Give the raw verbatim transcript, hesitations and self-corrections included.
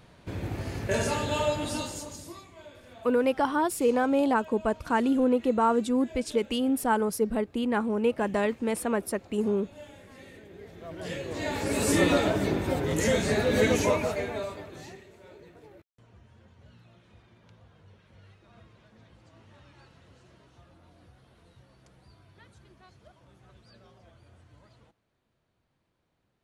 उन्होंने कहा, सेना में लाखों पद खाली होने के बावजूद पिछले तीन सालों से भर्ती न होने का दर्द मैं समझ सकती हूँ।